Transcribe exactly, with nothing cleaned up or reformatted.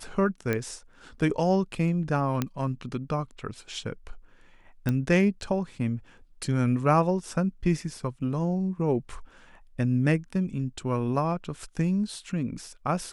heard this, they all came down onto the doctor's ship, and they told him to unravel some pieces of long rope and make them into a lot of thin strings as